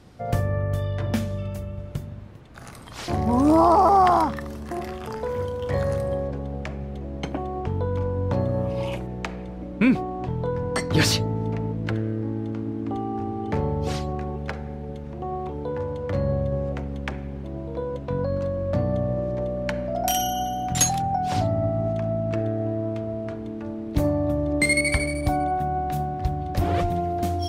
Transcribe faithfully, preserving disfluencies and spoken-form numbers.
우와! 응! 요시!